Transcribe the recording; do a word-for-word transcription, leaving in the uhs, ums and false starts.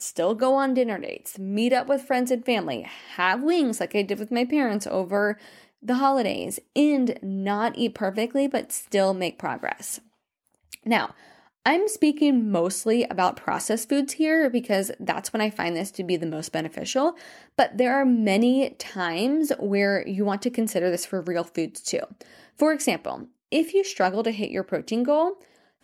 still go on dinner dates, meet up with friends and family, have wings like I did with my parents over the holidays, and not eat perfectly, but still make progress. Now, I'm speaking mostly about processed foods here because that's when I find this to be the most beneficial, but there are many times where you want to consider this for real foods too. For example, if you struggle to hit your protein goal,